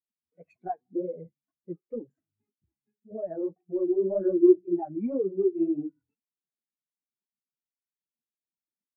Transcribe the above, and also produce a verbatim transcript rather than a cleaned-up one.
extract the, the tooth. Well, when we want to do it in a view, we